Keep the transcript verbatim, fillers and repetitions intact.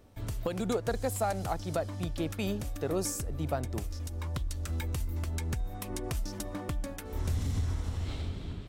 Penduduk terkesan akibat P K P terus dibantu.